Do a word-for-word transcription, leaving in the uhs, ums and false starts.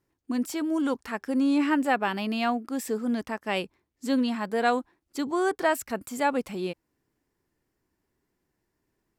मोनसे मुलुग थाखोनि हान्जा बानायनायाव गोसो होनो थाखाय जोंनि हादोराव जोबोद राजखान्थि जाबाय थायो!